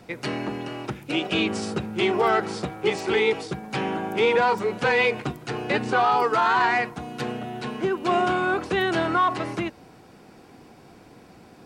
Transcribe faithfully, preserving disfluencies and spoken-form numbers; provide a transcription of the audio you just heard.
He eats, he works, he sleeps, he doesn't think it's all right. He works in an office.